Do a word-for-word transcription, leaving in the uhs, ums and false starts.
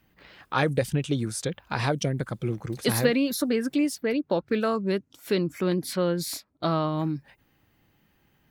I've definitely used it. I have joined a couple of groups. It's very, so basically it's very popular with influencers. Um,